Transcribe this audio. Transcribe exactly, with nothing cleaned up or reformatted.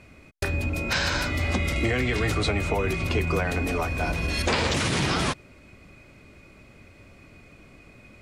You're gonna get wrinkles on your forehead if you keep glaring at me like that.